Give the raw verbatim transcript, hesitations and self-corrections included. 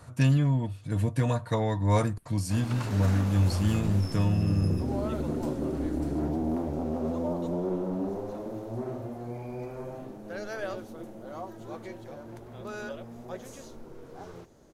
Tenho, eu vou ter uma call agora, inclusive, uma reuniãozinha, então